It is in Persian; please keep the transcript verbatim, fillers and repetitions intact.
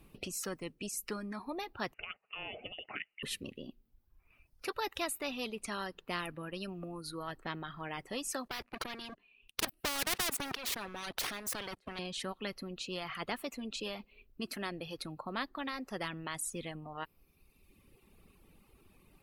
اپیزود بیست و نه پادکست گوش میدین. تو پادکست هلی تاک درباره موضوعات و مهارت‌هایی صحبت می‌کنیم که فارغ از اینکه شما چند سالتونه، شغلتون چیه، هدفتون چیه، میتونن بهتون کمک کنن تا در مسیر موفق